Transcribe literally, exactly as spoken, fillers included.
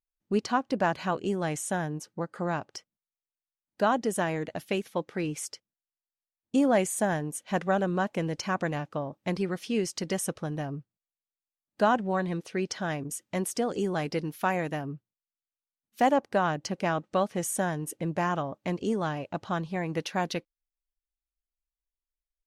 We talked about how Eli's sons were corrupt. God desired a faithful priest. Eli's sons had run amok in the tabernacle and he refused to discipline them. God warned him three times and still Eli didn't fire them. Fed up, God took out both his sons in battle, and Eli, upon hearing the tragic